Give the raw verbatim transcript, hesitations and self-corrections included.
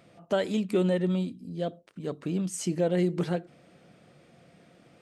Hatta ilk önerimi yap yapayım. Sigarayı bırak